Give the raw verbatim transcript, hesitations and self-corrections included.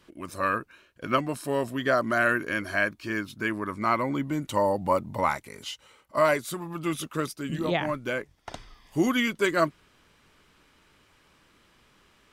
with her. And number four, if we got married and had kids, they would have not only been tall, but blackish. All right, super producer Krista, you yeah. up on deck. Who do you think I'm